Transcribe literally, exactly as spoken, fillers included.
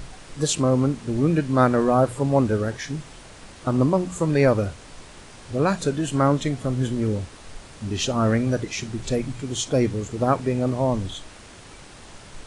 At this moment the wounded man arrived from one direction, and the monk from the other, the latter dismounting from his mule, and desiring that it should be taken to the stables without being unharnessed.